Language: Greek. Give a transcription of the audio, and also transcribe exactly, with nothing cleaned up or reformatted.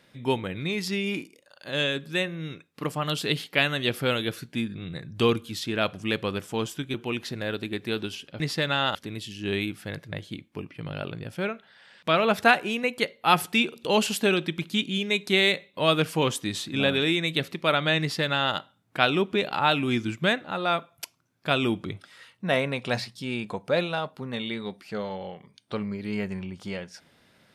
γκομενίζει. Ε, δεν, προφανώς έχει κανένα ενδιαφέρον για αυτή την ντόρκη σειρά που βλέπει ο αδερφός του και πολύ ξενέρωτη, γιατί όντως σε ένα αυτήν η ζωή φαίνεται να έχει πολύ πιο μεγάλο ενδιαφέρον. Παρ' όλα αυτά είναι και αυτή, όσο στερεοτυπική είναι και ο αδερφός της. Yeah. Δηλαδή είναι και αυτή παραμένει σε ένα καλούπι, άλλου είδους μεν, αλλά καλούπι. Ναι, είναι η κλασική κοπέλα που είναι λίγο πιο τολμηρή για την ηλικία της.